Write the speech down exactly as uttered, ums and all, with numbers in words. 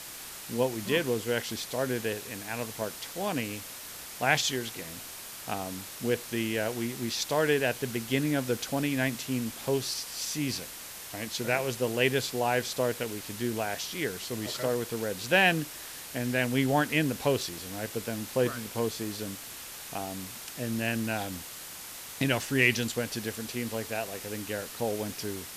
what we did was we actually started it in Out of the Park twenty, last year's game. Um, with the uh, we we started at the beginning of the twenty nineteen postseason, right? So that was the latest live start that we could do last year. So we okay. started with the Reds then, and then we weren't in the postseason, right? But then we played right. through the postseason, um, and then um, you know free agents went to different teams like that. Like I think Garrett Cole went to